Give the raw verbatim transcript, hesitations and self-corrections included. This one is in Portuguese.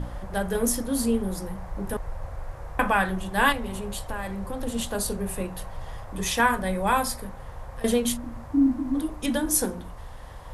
da dança e dos hinos, né? Então, o trabalho de Daime, a gente tá, enquanto a gente está sob o efeito do chá, da ayahuasca, a gente tá e dançando.